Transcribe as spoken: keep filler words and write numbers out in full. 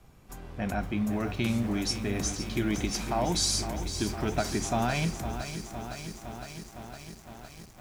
And I've been working with the securities house to product design.